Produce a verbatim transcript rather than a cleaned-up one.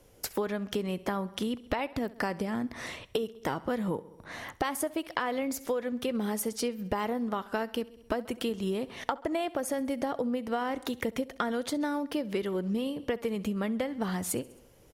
Forum के नेताओं की बैठक का ध्यान एकता पर हो। पैसिफिक आइलैंड्स फोरम के महासचिव बैरन वाका के पद के लिए अपने पसंदीदा उम्मीदवार की कथित आलोचनाओं के विरोध में प्रतिनिधिमंडल वहां से